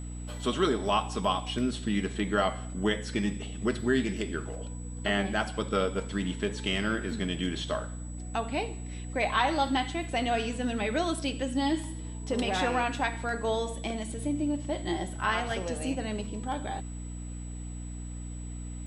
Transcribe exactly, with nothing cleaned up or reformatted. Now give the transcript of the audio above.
So it's really lots of options for you to figure out what's gonna, what's, where you can hit your goal. And that's what the, the three D Fit Scanner is gonna do to start. Okay, great. I love metrics. I know I use them in my real estate business to make right. sure we're on track for our goals. And it's the same thing with fitness. I Absolutely. like to see that I'm making progress.